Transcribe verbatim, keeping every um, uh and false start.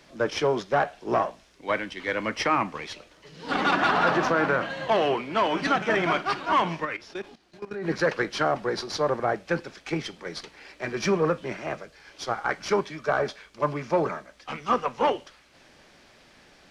that shows that love. Why don't you get him a charm bracelet? How'd you find out? Oh, no, you're not getting him a charm bracelet. Well, it ain't exactly a charm bracelet, sort of an identification bracelet. And the jeweler let me have it, so I, I can show it to you guys when we vote on it. Another vote?